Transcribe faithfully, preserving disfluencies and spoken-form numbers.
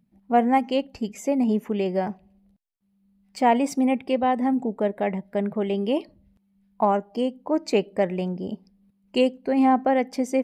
वरना केक ठीक से नहीं फूलेगा। चालीस मिनट के बाद हम कुकर का ढक्कन खोलेंगे और केक को चेक कर लेंगे। केक तो यहाँ पर अच्छे से